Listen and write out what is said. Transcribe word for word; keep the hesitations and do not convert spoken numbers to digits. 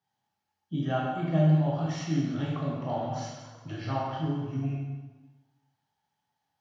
Il a également reçu une récompense de Jean-Claude Young.